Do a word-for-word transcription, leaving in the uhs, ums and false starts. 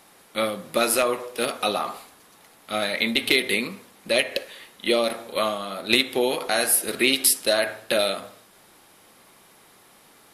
uh, buzz out the alarm, uh, indicating that your uh, LiPo has reached that uh,